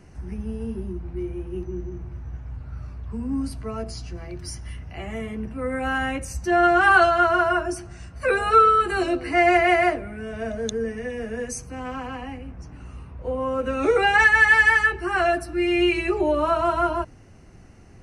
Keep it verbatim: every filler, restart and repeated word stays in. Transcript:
Gleaming, whose broad stripes and bright stars through the perilous fight o'er the ramparts we walk.